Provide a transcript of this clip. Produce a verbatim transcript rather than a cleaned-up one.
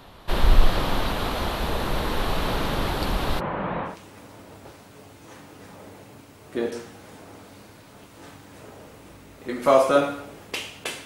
Good. Even faster.